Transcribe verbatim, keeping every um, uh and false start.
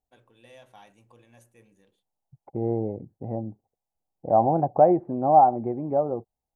الكلية، فعايزين كل الناس تنزل. اوكي فهمت. عموما كويس ان هو عم جايبين جودة.